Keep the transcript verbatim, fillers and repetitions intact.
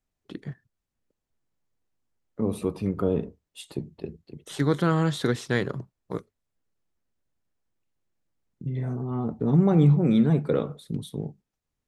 ていう。要素を展開してってってみたい仕事の話とかしないの？おな。いやー、あんま日本にいないから、そもそも。